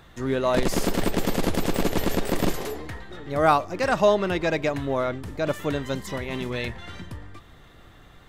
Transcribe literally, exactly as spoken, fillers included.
Realize. Yeah, we're out. I got a home and I gotta get more. I got a full inventory anyway.